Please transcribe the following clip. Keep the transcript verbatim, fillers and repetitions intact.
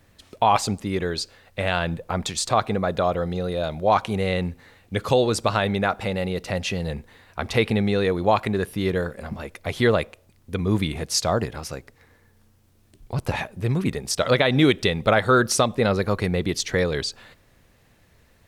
awesome theaters. And I'm just talking to my daughter, Amelia. I'm walking in. Nicole was behind me, not paying any attention. And I'm taking Amelia. We walk into the theater and I'm like, I hear like the movie had started. I was like, what the heck? The movie didn't start. Like I knew it didn't, but I heard something. I was like, okay, maybe it's trailers.